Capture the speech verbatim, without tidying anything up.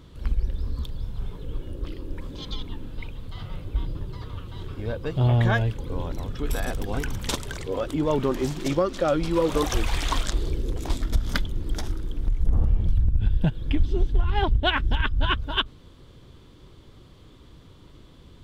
You happy? Oh, okay. Right. Right, I'll twit that out of the way. Right, you hold on to him. He won't go, you hold on to him. Give us a smile.